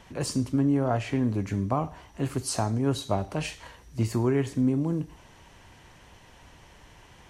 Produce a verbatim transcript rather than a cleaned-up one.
ass n tmanya u ɛecrin Duǧember alef u tesεemya u sebeεṭac deg tewrirt Mimun